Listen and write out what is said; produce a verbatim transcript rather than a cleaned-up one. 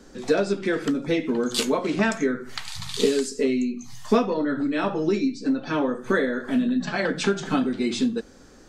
It does appear from the paperwork that what we have here is a club owner who now believes in the power of prayer and an entire church congregation that